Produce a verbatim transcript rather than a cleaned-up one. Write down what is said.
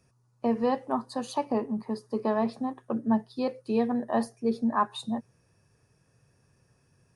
Er wird noch zur Shackleton-Küste gerechnet und markiert deren östlichen Abschnitt.